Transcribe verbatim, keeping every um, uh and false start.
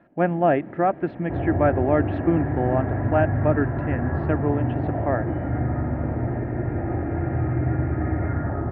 When light, drop this mixture by the large spoonful onto flat buttered tins several inches apart.